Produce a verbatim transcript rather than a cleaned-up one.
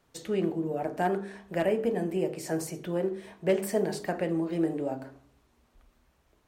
testu inguru hartan garaipen handiak izan zituen beltzen askapen mugimenduak.